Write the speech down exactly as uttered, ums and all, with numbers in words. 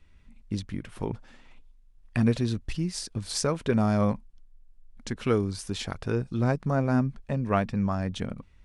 is beautiful, and it is a piece of self-denial to close the shutter, light my lamp, and write in my journal.